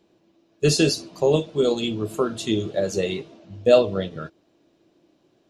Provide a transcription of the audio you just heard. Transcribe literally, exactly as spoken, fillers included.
This is colloquially referred to as a "bell ringer".